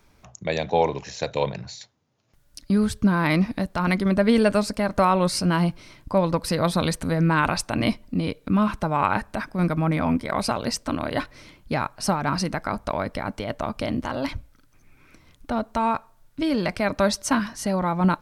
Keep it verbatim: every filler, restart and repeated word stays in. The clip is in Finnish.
meidän koulutuksissa ja toiminnassa. Just näin, että ainakin mitä Ville tuossa kertoi alussa näihin koulutuksiin osallistuvien määrästä, niin, niin mahtavaa, että kuinka moni onkin osallistunut ja, ja saadaan sitä kautta oikeaa tietoa kentälle. Tota, Ville, kertoisit sä seuraavana